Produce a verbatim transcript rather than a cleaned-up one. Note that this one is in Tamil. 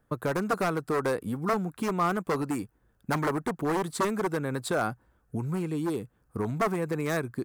கடந்த காலத்தோட இவ்ளோ முக்கியமான பகுதி நம்மள விட்டு போயிருச்சேங்கிறத நினைச்சா உண்மையிலேயே ரொம்ப வேதனையா இருக்கு.